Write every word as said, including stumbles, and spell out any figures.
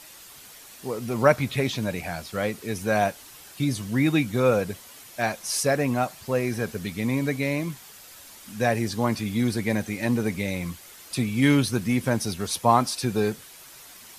the reputation that he has, right, is that he's really good at setting up plays at the beginning of the game that he's going to use again at the end of the game to use the defense's response to the